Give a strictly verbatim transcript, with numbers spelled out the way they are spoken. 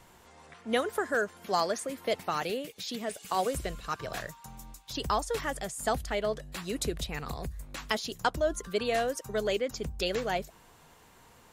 Known for her flawlessly fit body, she has always been popular. She also has a self-titled YouTube channel, as she uploads videos related to daily life